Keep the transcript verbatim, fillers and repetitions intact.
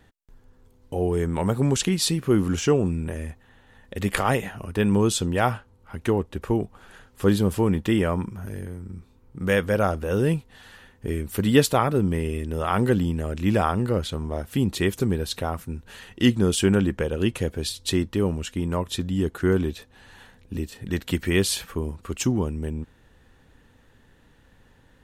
Og, øh, og man kunne måske se på evolutionen af, af det grej, og den måde, som jeg har gjort det på, for ligesom at få en idé om, øh, hvad, hvad der er hvad, ikke? Øh, fordi jeg startede med noget ankerliner og et lille anker, som var fint til eftermiddagskaffen. Ikke noget synderlig batterikapacitet, det var måske nok til lige at køre lidt, lidt, lidt G P S på, på turen, men